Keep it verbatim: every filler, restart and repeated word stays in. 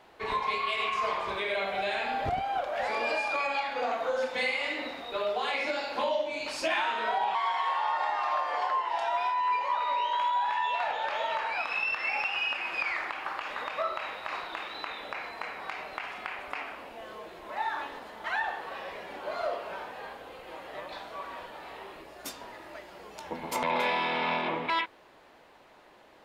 Didn't take any trouble, so give it up for them. So let's start off with our first band, the Liza Colby Sound.